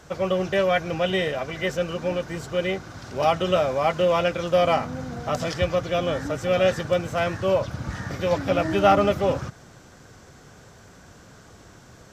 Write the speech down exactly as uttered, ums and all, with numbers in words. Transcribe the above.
కాకుండా ఉంటే వాటిని మళ్ళీ అప్లికేషన్ రూపంలో తీసుకొని వార్డుల వార్డు వాలంటీర్ల ద్వారా ఆ సంక్షేమ పథకాలను సచివాలయ సిబ్బంది సాయంతో ప్రతి ఒక్క లబ్ధిదారులకు